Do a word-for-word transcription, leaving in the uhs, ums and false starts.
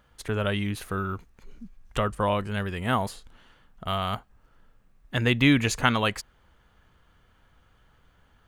that I use for dart frogs and everything else. Uh, and they do just kind of like